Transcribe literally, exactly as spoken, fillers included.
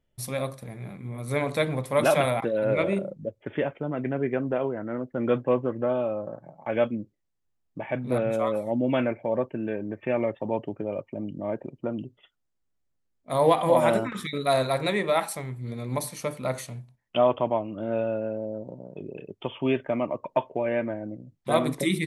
مصرية اكتر يعني، زي ما قلت لك ما لا بتفرجش بس على آه، اجنبي. بس في افلام اجنبي جامده قوي، يعني انا مثلا جاد فازر ده عجبني. بحب لا مش آه، عارف. عموما الحوارات اللي اللي فيها العصابات وكده، الافلام نوعيه الافلام دي. هو هو عادة اه. عشان ال- الاجنبي يبقى احسن من المصري شوية في الاكشن. آه طبعا، آه التصوير كمان أق- اقوى ياما يعني، اه فاهم انت. بكتير.